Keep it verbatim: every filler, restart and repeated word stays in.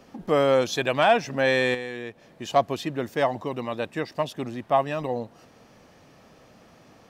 Euh, c'est dommage, mais il sera possible de le faire en cours de mandature. Je pense que nous y parviendrons.